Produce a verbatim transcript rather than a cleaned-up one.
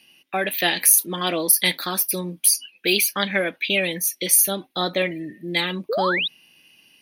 artifacts, models, and costumes based on her appearance is some other Namco